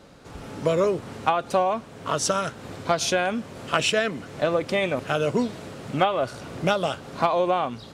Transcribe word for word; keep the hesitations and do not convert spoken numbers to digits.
Baruch. Atah. Asa. Hashem. Hashem. Elokeinu. Hadahu. Melech. Melech. Ha'olam.